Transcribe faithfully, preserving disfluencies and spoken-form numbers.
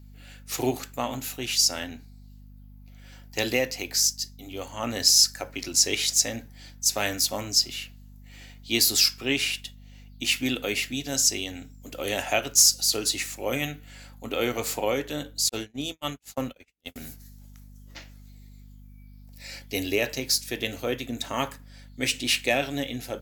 fruchtbar und frisch sein. Der Lehrtext in Johannes Kapitel sechzehn, zweiundzwanzig. Jesus spricht: Ich will euch wiedersehen, und euer Herz soll sich freuen, und eure Freude soll niemand von euch nehmen. Den Lehrtext für den heutigen Tag möchte ich gerne in Verbindung